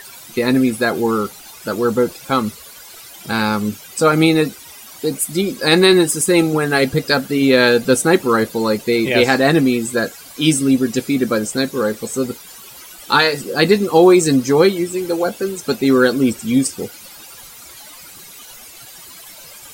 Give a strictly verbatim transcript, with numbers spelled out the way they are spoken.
the enemies that were that were about to come. Um, so I mean, it it's deep, and then it's the same when I picked up the uh, the sniper rifle. Like they, yes. they had enemies that easily were defeated by the sniper rifle. So the, I I didn't always enjoy using the weapons, but they were at least useful.